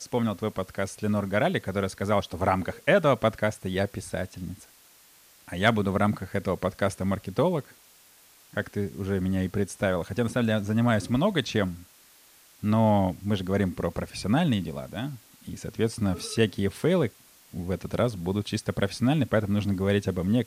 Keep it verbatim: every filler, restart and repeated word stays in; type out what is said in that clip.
вспомнил твой подкаст с Ленор Горали, которая сказала, что в рамках этого подкаста я писательница. А я буду в рамках этого подкаста маркетолог, как ты уже меня и представила. Хотя, на самом деле, я занимаюсь много чем, но мы же говорим про профессиональные дела, да? И, соответственно, всякие фейлы в этот раз будут чисто профессиональные, поэтому нужно говорить обо мне